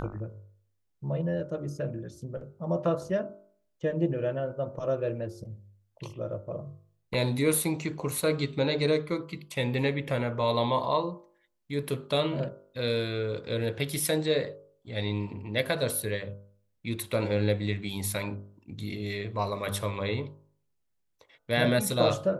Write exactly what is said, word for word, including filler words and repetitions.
güven. Ama yine de tabii sen bilirsin. Ben. Ama tavsiye kendin öğren. En azından para vermezsin kurslara falan. Yani diyorsun ki kursa gitmene gerek yok. Git kendine bir tane bağlama al. YouTube'dan Evet. e, öğren. Peki sence yani ne kadar süre YouTube'dan öğrenebilir bir insan e, bağlama çalmayı? Veya Yani ilk mesela başta